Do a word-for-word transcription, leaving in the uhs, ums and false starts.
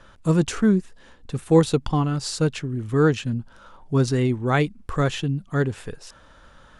Of a truth, to force upon us such a reversion was a right Prussian artifice.